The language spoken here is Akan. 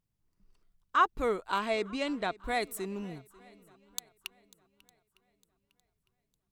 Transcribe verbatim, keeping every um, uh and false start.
Apple ahaebien da prɛte no mu.